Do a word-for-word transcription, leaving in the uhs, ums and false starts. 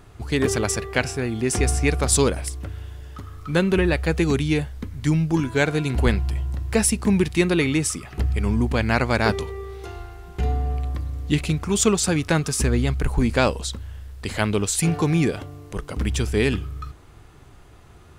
mujeres al acercarse a la iglesia a ciertas horas, dándole la categoría de un vulgar delincuente, casi convirtiendo a la iglesia en un lupanar barato. Y es que incluso los habitantes se veían perjudicados, dejándolos sin comida por caprichos de él.